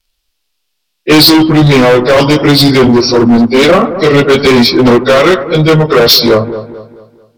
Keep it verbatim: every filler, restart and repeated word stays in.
És el primer alcalde president de Formentera que repeteix en el càrrec en democràcia.